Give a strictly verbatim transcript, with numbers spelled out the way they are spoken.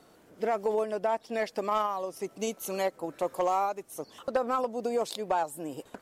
dragovoljno dati nešto malo, sitnicu, neku čokoladicu, da malo budu još ljubazniji.